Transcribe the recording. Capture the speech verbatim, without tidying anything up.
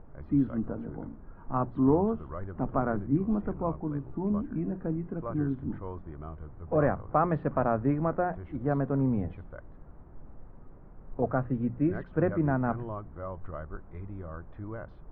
измета него. А απλώς τα παραδείγματα που ακολουθούν είναι καλύτερα από την ορισμοί. Ωραία, πάμε σε παραδείγματα για μετωνυμίες. Ο καθηγητής πρέπει να αναπτύξει